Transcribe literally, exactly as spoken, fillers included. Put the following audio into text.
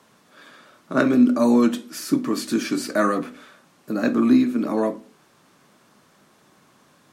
I'm an old, superstitious Arab, and I believe in our